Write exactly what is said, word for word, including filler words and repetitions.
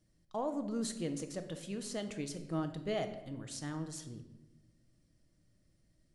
All the Blueskins except a few sentries had gone to bed and were sound asleep.